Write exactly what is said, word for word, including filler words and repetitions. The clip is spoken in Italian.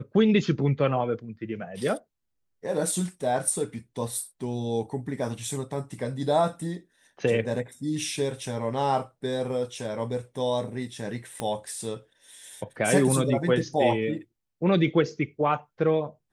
quindici virgola nove punti di media. E adesso il terzo è piuttosto complicato, ci sono tanti candidati, c'è Sì. Derek Fisher, c'è Ron Harper, c'è Robert Torrey, c'è Rick Fox. Ok, Sette uno sono di veramente questi, pochi. uno di questi quattro